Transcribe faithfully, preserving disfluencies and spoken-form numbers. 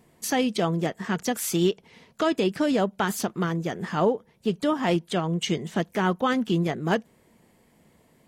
西藏日喀則市，該地區有八十萬人口，亦都係藏傳佛教關鍵人物。